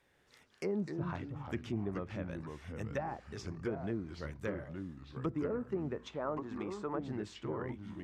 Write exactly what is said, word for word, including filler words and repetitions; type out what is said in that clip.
inside the kingdom of heaven. And that is some good news right there. But the other thing that challenges me so much in this story